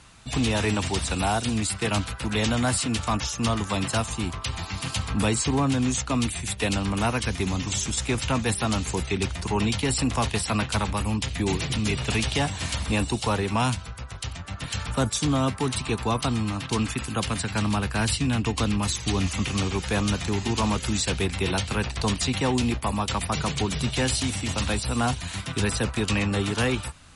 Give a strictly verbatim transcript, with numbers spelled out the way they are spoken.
Ny arena Boajanahary ny ministeran'ny tontolo iainana sy ny fandrosoana Lovanjafy. Mba hisorohana ny osoka amin'ny fifidianany manaraka dia mandroso sosokevitra ampiasana ny voto elektronika sy ny fampiasana karamanondro biometrika ny antoko Arema. Fandrosoana politika goavana nataon'ny fitondram-panjakana malagasy nandroaka ny masovoan'ny vondrona Europeanina teo aloha Ramatoa Isabelle Delatra teto amintsika hoy ny mpamakafaka politika sy fifandraisana iraisam-pirenena iray.